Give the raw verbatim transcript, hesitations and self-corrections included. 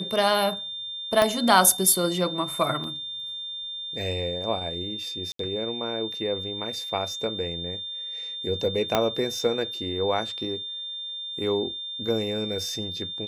para para ajudar as pessoas de alguma forma. É, ó, isso, isso aí era uma, o que ia vir mais fácil também, né? Eu também tava pensando aqui, eu acho que eu ganhando assim, tipo